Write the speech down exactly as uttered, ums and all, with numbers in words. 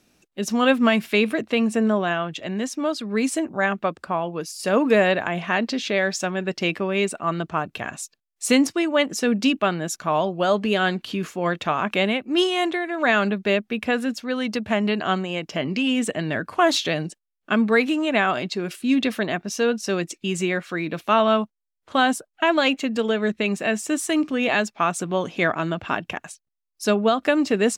It's one of my favorite things in the lounge, and this most recent wrap-up call was so good, I had to share some of the takeaways on the podcast. Since we went so deep on this call, well beyond Q four talk, and it meandered around a bit because it's really dependent on the attendees and their questions, I'm breaking it out into a few different episodes so it's easier for you to follow. Plus, I like to deliver things as succinctly as possible here on the podcast. So welcome to this